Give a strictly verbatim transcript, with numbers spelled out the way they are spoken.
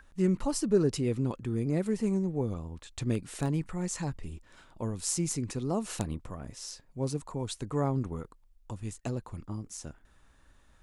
The impossibility of not doing everything in the world to make Fanny Price happy, or of ceasing to love Fanny Price, was of course the groundwork of his eloquent answer.